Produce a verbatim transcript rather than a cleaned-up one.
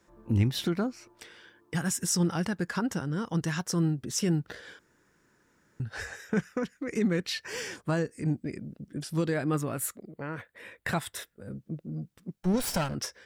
Nimmst du das? Ja, das ist so ein alter Bekannter, ne? Und der hat so ein bisschen Image, weil in, es wurde ja immer so als äh, Kraft äh, boosternd